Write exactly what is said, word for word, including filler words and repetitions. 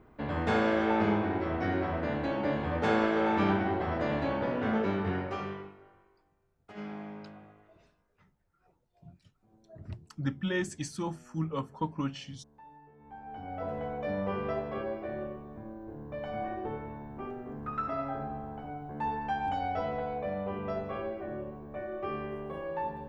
The place is so full of cockroaches.